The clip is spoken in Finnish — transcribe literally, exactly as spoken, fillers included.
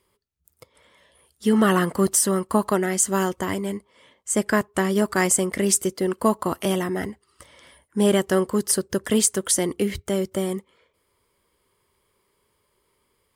Jumalan kutsu on kokonaisvaltainen. Se kattaa jokaisen kristityn koko elämän. Meidät on kutsuttu Kristuksen yhteyteen.